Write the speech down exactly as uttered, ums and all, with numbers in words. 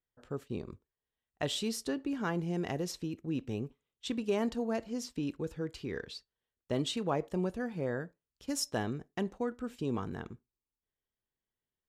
perfume. As she stood behind him at his feet weeping, she began to wet his feet with her tears. Then she wiped them with her hair, kissed them, and poured perfume on them.